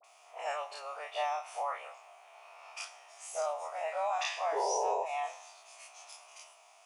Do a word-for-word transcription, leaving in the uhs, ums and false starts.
and it'll do a good job for you. So we're going to go on for our snowman.